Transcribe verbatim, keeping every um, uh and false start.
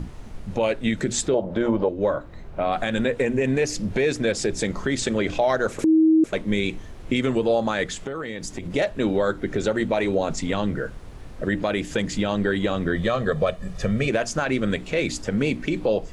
but you could still do the work. Uh, and in, in, in this business, it's increasingly harder for like me, even with all my experience, to get new work because everybody wants younger. Everybody thinks younger, younger, younger. But to me, that's not even the case. To me, people